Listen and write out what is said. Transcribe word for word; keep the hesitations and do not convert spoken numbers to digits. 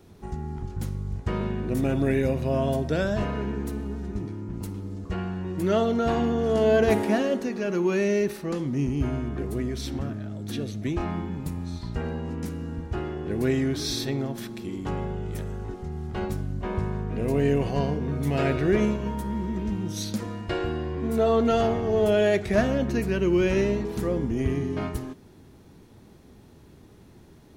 The memory of all that. No, no, they can't take that away from me. The way you smile just beams. The way you sing off key. The way you haunt my dreams. No, no, I can't take that away from me.